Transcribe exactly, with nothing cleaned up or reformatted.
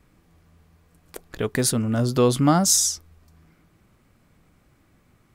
Creo que son unas dos más.